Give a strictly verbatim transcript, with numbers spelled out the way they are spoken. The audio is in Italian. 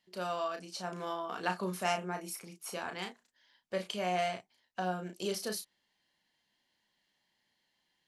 To diciamo la conferma d'iscrizione, perché, uhm, io sto s